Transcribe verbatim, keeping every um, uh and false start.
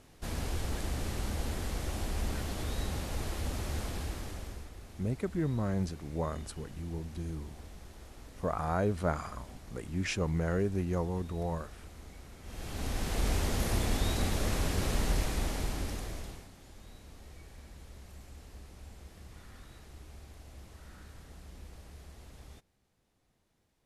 Make up your minds at once what you will do, for I vow that you shall marry the Yellow Dwarf.